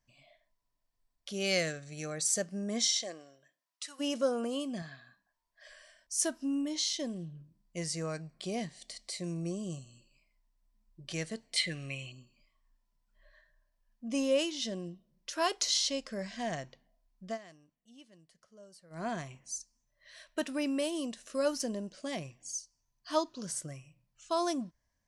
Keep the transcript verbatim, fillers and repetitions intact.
Give your submission to Evelina. Submission is your gift to me. Give it to me. The Asian tried to shake her head, then even to close her eyes, but remained frozen in place, helplessly falling